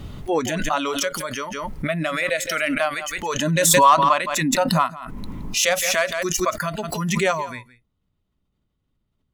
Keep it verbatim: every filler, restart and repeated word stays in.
ਭੋਜਨ ਆਲੋਚਕ ਵਜੋਂ ਮੈਂ ਨਵੇਂ ਰੈਸਟੋਰੈਂਟਾਂ ਵਿੱਚ ਭੋਜਨ ਦੇ ਸਵਾਦ ਬਾਰੇ ਚਿੰਤਤ ਹਾਂ। ਸ਼ੈਫ ਸ਼ਾਇਦ ਕੁਝ ਪੱਖਾਂ ਤੋਂ ਖੁੰਝ ਗਿਆ ਹੋਵੇ।